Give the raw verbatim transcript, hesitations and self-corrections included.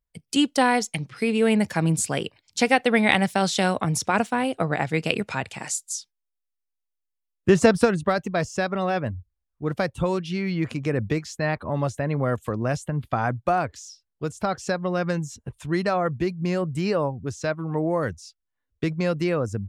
deep dives, and previewing the coming slate. Check out the Ringer N F L show on Spotify or wherever you get your podcasts. This episode is brought to you by seven eleven. What if I told you you could get a big snack almost anywhere for less than five bucks? Let's talk seven eleven's three dollar Big Meal Deal with seven Rewards. Big Meal Deal is a